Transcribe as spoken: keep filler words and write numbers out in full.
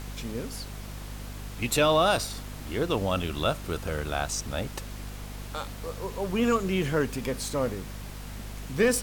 She is? You tell us. You're the one who left with her last night. Uh, we don't need her to get started. This